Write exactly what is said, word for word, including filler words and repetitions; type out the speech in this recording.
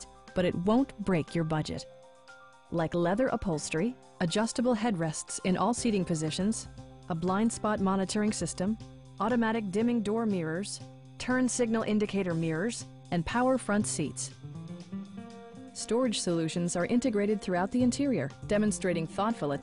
cost, but it won't break your budget. Like leather upholstery, adjustable headrests in all seating positions, a blind spot monitoring system, automatic dimming door mirrors, turn signal indicator mirrors, and power front seats. Storage solutions are integrated throughout the interior, demonstrating thoughtful attention